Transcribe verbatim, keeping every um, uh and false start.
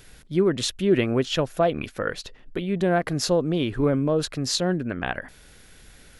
You are disputing which shall fight me first, but you do not consult me who am most concerned in the matter.